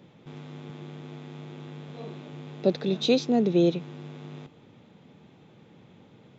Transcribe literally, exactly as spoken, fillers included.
подключись на дверь